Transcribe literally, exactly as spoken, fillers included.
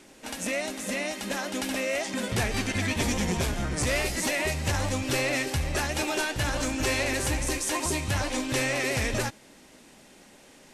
Zig zig da dum le, da dig dig dig dig dig. Zig zig da dum le, da dum la da dum le, zig zig zig zig da dum le.